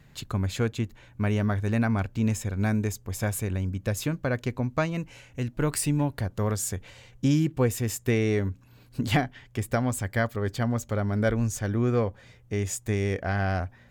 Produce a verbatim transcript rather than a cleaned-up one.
Chicomechochitl, María Magdalena Martínez Hernández, pues hace la invitación para que acompañen el próximo catorce. Y pues este, ya que estamos acá, aprovechamos para mandar un saludo este, a